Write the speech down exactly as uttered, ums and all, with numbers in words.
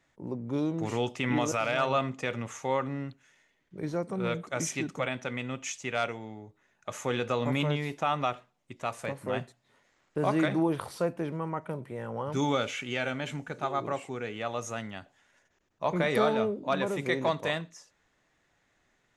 legumes. Por último, e mozzarella, meter no forno. Exatamente. A, a seguir de quarenta minutos, tirar o, a folha de Está alumínio e feito. está a andar. E está Está feito, não é? feito. Tens aí Ok. duas receitas mesmo a campeão, hã? Duas. E era mesmo o que eu estava à Duas. procura. E a lasanha. Ok, olha. Então, Olha, fiquei maravilha, pá. contente.